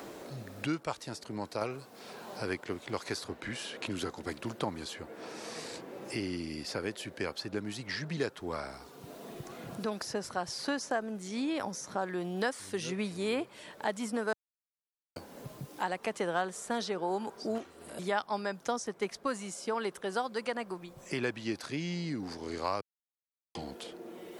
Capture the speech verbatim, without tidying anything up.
deux parties instrumentales avec l'orchestre Puce, qui nous accompagne tout le temps, bien sûr. Et ça va être superbe, c'est de la musique jubilatoire. Donc ce sera ce samedi, on sera le neuf juillet à dix-neuf heures à la cathédrale Saint-Jérôme, où il y a en même temps cette exposition Les Trésors de Ganagobi. Et la billetterie ouvrira trente.